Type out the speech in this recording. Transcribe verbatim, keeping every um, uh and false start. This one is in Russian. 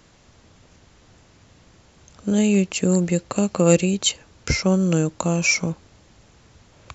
на ютубе как варить пшенную кашу